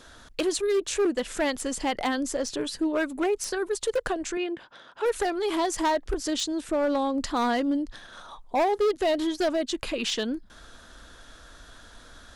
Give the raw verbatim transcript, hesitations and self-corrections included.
It is really true that Frances had ancestors who were of great service to the country, and her family has had positions for a long time, and all the advantages of education.